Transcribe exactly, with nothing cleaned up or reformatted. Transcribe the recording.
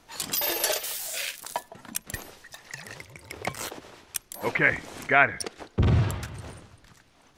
Okay, got it.